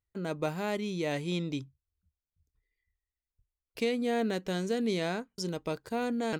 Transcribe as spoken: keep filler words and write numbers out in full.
na bahari ya Hindi. Kenya na Tanzania zinapakana